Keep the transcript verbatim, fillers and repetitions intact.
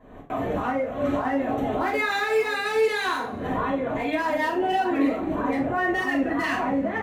ஐயா ஐயா ஐயா ஐயா இரநூறு எப்ப வந்தாலும்